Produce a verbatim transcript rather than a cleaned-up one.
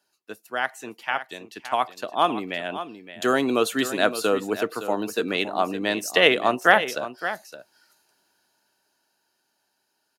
the Thraxan captain to talk to Omni-Man during the most recent episode with a performance that made Omni-Man stay on Thraxa.